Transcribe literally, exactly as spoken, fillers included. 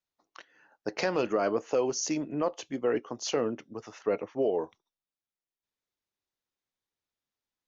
The camel-driver though seemed not to be very concerned with the threat of war.